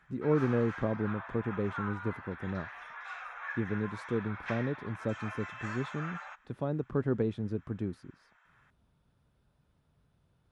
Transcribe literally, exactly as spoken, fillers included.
The ordinary problem of perturbation is difficult enough. Given a disturbing planet in such and such a position, to find the perturbations it produces.